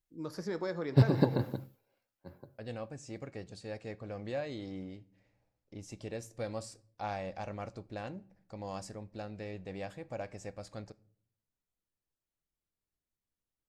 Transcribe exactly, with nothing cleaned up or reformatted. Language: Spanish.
No sé si me puedes orientar un poco. Oye, no, pues sí, porque yo soy de aquí de Colombia y, y si quieres podemos eh, armar tu plan, como hacer un plan de, de viaje para que sepas cuánto...